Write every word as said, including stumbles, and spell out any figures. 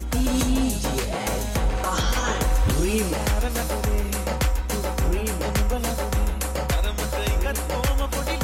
Remix.